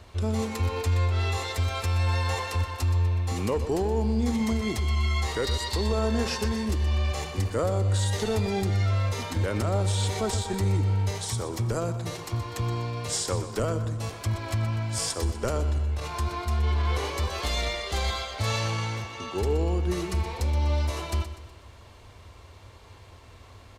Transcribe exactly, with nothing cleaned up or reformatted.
Но помним мы, как в пламя шли, и как страну для нас спасли солдаты, солдаты, солдаты. Годы